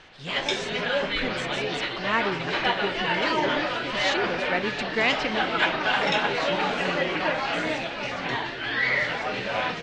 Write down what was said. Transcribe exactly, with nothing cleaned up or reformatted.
Yes, the princess was glad enough to give him leave, for she was ready to grant him